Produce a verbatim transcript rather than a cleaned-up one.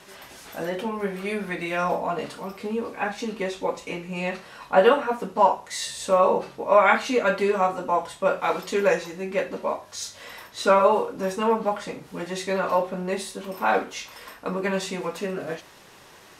a little review video on it. Well, can you actually guess what's in here? I don't have the box, so, or actually I do have the box, but I was too lazy to get the box. So there's no unboxing. We're just going to open this little pouch and we're going to see what's in there.